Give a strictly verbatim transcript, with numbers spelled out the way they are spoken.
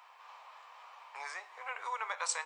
nzi uri una meta sen